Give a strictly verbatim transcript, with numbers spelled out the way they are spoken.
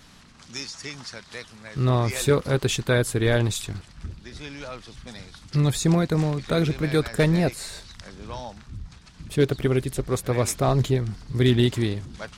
Но все это считается реальностью. Но всему этому также придет конец. Все это превратится просто в останки, в реликвии.